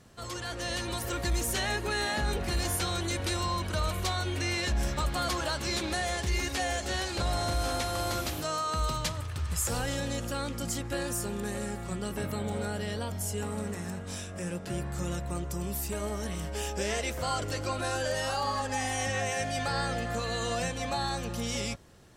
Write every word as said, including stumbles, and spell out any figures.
Paura del mostro che mi segue anche nei sogni più profondi, ho paura di me, di te, del mondo. E sai, ogni tanto ci penso a me quando avevamo una relazione. Ero piccola quanto un fiore, eri forte come un leone. E mi manco, e mi manchi.